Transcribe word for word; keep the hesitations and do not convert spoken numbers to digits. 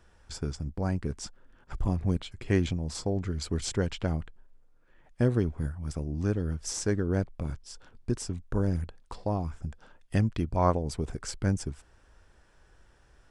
and blankets, upon which occasional soldiers were stretched out. Everywhere was a litter of cigarette butts, bits of bread, cloth, and empty bottles with expensive